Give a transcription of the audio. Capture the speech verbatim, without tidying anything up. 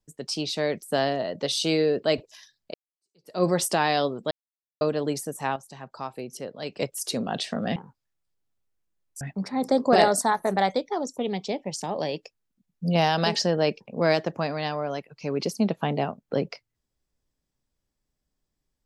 the t-shirts, the the shoe, like it's overstyled. Like go to Lisa's house to have coffee too. Like it's too much for me. I'm trying to think what but, else happened, but I think that was pretty much it for Salt Lake. Yeah, I'm actually like, we're at the point right now where we're like, okay, we just need to find out like